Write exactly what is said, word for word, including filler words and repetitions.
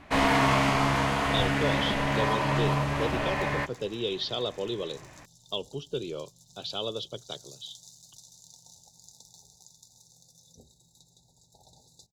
El cos davanter dedicat a cafeteria i sala polivalent, el posterior a sala d'espectacles.